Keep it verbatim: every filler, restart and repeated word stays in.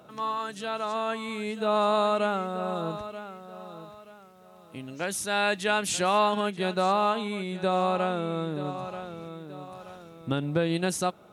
ماجرایی دارد این قصه عجب شاه و گدایی دارد من بین سق